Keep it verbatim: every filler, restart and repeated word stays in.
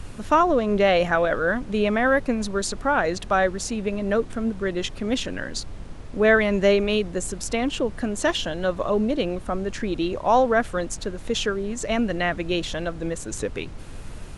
The following day, however, the Americans were surprised by receiving a note from the British commissioners, wherein they made the substantial concession of omitting from the treaty all reference to the fisheries and the navigation of the Mississippi.